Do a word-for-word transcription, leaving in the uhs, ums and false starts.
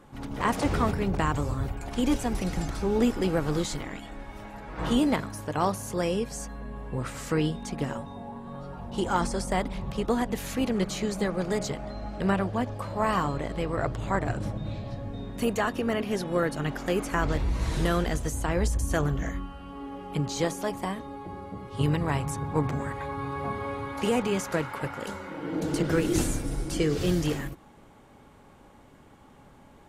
After conquering Babylon, he did something completely revolutionary. He announced that all slaves were free to go. He also said people had the freedom to choose their religion, no matter what crowd they were a part of. They documented his words on a clay tablet known as the Cyrus Cylinder. And just like that, human rights were born. The idea spread quickly to Greece, to India,